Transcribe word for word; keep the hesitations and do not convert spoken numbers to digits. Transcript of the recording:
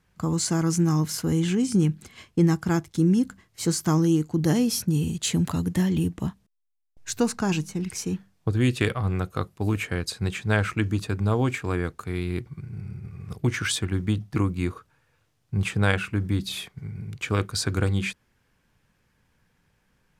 кого Сара знала в своей жизни, и на краткий миг все стало ей куда яснее, чем когда-либо. Что скажете, Алексей? Вот видите, Анна, как получается. Начинаешь любить одного человека и учишься любить других. Начинаешь любить человека с ограниченными